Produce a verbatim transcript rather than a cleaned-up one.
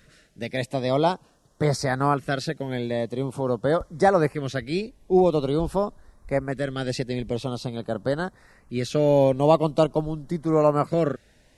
de cresta de ola, pese a no alzarse con el eh, triunfo europeo. Ya lo dijimos aquí, hubo otro triunfo, que es meter más de siete mil personas en el Carpena, y eso no va a contar como un título a lo mejor